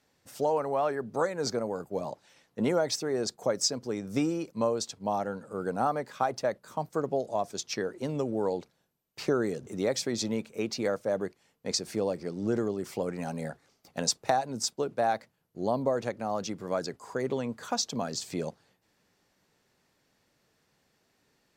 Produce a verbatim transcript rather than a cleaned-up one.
flowing well, your brain is going to work well. The new X three is quite simply the most modern, ergonomic, high-tech, comfortable office chair in the world, period. The X three's unique A T R fabric makes it feel like you're literally floating on air. And its patented split-back lumbar technology provides a cradling, customized feel